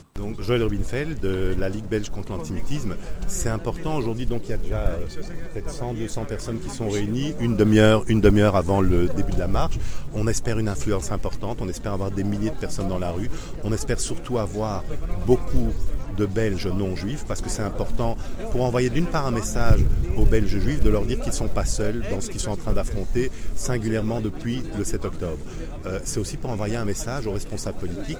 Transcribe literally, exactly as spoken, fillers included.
Donc Joël Rubinfeld de la Ligue belge contre l'antisémitisme, c'est important aujourd'hui, donc il y a déjà euh, peut-être cent, deux cents personnes qui sont réunies, une demi-heure, une demi-heure avant le début de la marche. On espère une influence importante, on espère avoir des milliers de personnes dans la rue, on espère surtout avoir beaucoup de Belges non-juifs, parce que c'est important pour envoyer d'une part un message aux Belges juifs, de leur dire qu'ils ne sont pas seuls dans ce qu'ils sont en train d'affronter, singulièrement depuis le sept octobre. Euh, c'est aussi pour envoyer un message aux responsables politiques